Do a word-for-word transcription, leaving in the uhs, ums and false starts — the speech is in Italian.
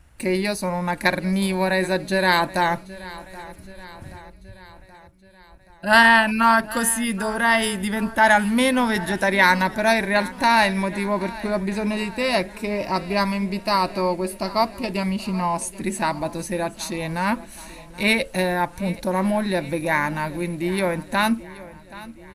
Che io sono una carnivora esagerata. Eh, no, è così, dovrei diventare almeno vegetariana, però in realtà il motivo per cui ho bisogno di te è che abbiamo invitato questa coppia di amici nostri sabato sera a cena e eh, appunto la moglie è vegana, quindi io intanto